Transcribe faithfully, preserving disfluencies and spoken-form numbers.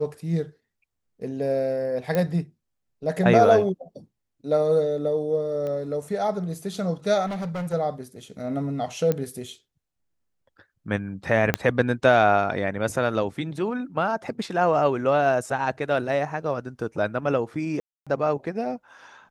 كتير، ال- الحاجات دي. لكن بقى ايوه ايوه. لو لو لو لو في قعده بلاي ستيشن وبتاع، انا احب انزل العب بلاي ستيشن، يعني انا من عشاق البلاي ستيشن. من بت- يعني بتحب ان انت يعني مثلا لو في نزول ما تحبش القهوه قوي اللي هو ساعه كده ولا اي حاجه وبعدين تطلع، انما لو في قعده بقى وكده